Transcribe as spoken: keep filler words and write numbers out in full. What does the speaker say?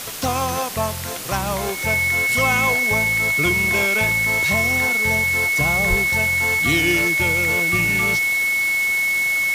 Tabak, rauchen, klauen, plunderen, perlen, tauchen, jeden